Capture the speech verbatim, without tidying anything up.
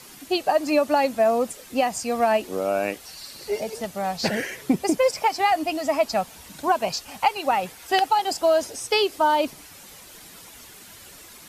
Keep under your blindfold. Yes, you're right. Right. It's a brush. We're supposed to catch her out and think it was a hedgehog. Rubbish. Anyway, so the final scores, Steve five,